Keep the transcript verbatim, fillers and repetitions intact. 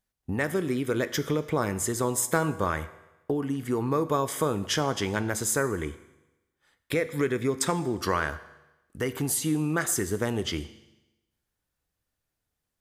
Never leave electrical appliances on standby or leave your mobile phone charging unnecessarily. Get rid of your tumble dryer. They consume masses of energy.